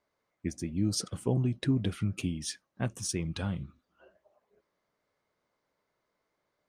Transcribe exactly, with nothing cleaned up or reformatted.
is the use of only two different keys at the same time.